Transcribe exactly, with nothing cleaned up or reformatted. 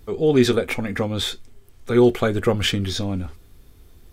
all these electronic drummers, they all play the Drum Machine Designer.